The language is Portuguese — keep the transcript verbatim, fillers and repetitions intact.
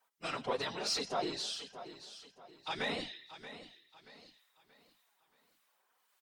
Nós não podemos aceitar isso. Amém? Amém?